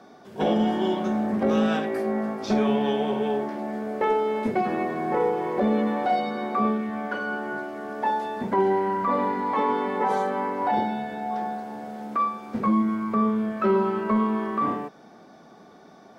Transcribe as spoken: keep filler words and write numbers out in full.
Old Black Joe.